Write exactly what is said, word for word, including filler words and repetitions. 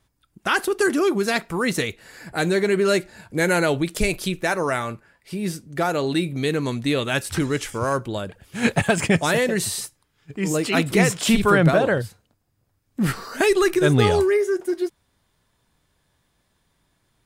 That's what they're doing with Zach Parise. And they're going to be like, no, no, no, we can't keep that around. He's got a league minimum deal. That's too rich for our blood. I, was gonna I say, understand. He's like, cheap, I get he's cheaper, cheaper and bellows. Better. Right? Like, there's no reason to just.